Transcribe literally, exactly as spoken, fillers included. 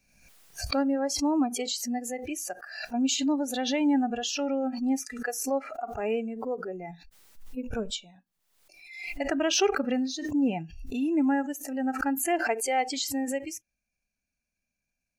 В томе восьмом отечественных записок помещено возражение на брошюру «Несколько слов о поэме Гоголя» и прочее. Эта брошюрка принадлежит мне, и имя мое выставлено в конце, хотя отечественные записки